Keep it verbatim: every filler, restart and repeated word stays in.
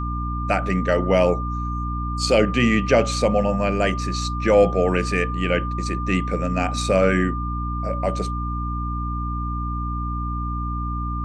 that didn't go well. So do you judge someone on their latest job, or is it, you know, is it deeper than that? So I, I just